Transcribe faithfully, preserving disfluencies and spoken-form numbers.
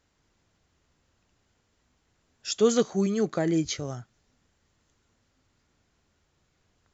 что за хуйню колечила